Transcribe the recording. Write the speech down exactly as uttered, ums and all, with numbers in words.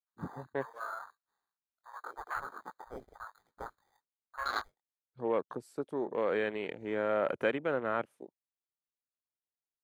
هو قصته اه يعني هي تقريبا انا عارفه.